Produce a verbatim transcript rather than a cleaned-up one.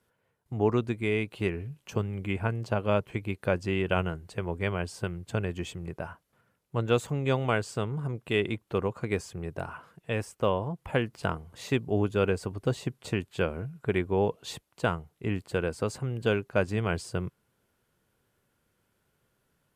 모르드게의 길, 존귀한 자가 되기까지라는 제목의 말씀 전해주십니다. 먼저 성경 말씀 함께 읽도록 하겠습니다. 에스더 팔 장 십오 절에서부터 십칠 절 그리고 십 장 일 절에서 삼 절까지 말씀.